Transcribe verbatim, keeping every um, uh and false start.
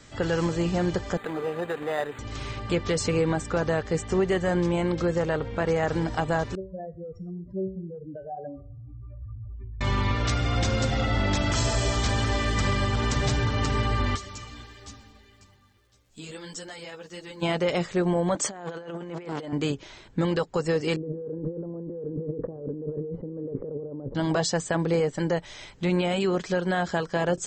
Kıllarımızı hem dikkatinizi hödürleriz. Gepleşigi Moskvadaki studiyadan men Gözel alıp barýaryn Azatlyk radiosynyň toýunlarynda galyň. yirminji noýabrda dünýäde ähli umumy çağlar güni bellendi. ming dokuz ýüz elli dörtnji ýylyň on dördünji dekabrynda Birleşmiş Milletler Guramasynyň baş assambleýasynda dünýä ýurtlaryna halkara